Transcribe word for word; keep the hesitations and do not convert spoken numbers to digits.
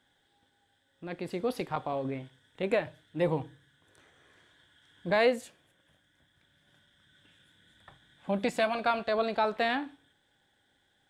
ना किसी को सिखा पाओगे। ठीक है, देखो गाइज फोर्टी सेवन का हम टेबल निकालते हैं।